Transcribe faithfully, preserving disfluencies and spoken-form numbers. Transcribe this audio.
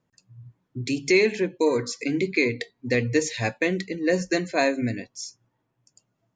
Detailed reports indicate that this happened in less than five minutes.